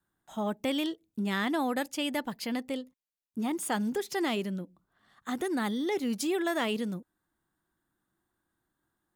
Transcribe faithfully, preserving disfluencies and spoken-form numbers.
ഹോട്ടലിൽ ഞാൻ ഓർഡർ ചെയ്ത ഭക്ഷണത്തിൽ ഞാൻ സന്തുഷ്ടനായിരുന്നു. അത് നല്ല രുചിയുള്ളതായിരുന്നു.